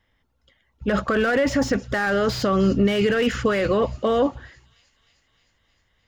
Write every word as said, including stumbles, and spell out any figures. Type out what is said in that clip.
Los colores aceptados son negro y fuego o